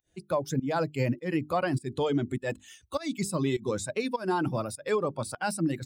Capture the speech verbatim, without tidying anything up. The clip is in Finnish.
leikkauksen jälkeen eri karenssitoimenpiteet kaikissa liigoissa, ei vain N H L:ssä, Euroopassa, S M-liigassa,